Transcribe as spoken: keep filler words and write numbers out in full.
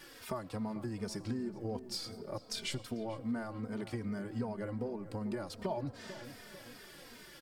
fan, kan man viga sitt liv åt att tjugotvå män eller kvinnor jagar en boll på en gräsplan?